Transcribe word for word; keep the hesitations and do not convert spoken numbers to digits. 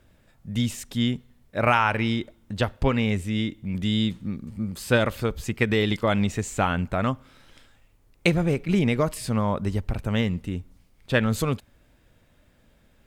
dischi rari giapponesi di surf psichedelico anni sessanta, no? E vabbè, lì i negozi sono degli appartamenti, cioè non sono